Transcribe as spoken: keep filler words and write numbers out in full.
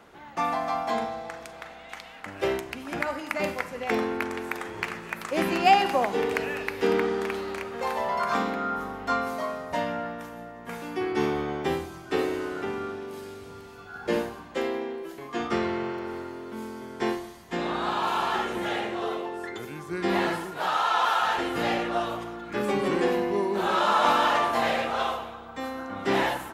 Do you know he's able today? Is he able?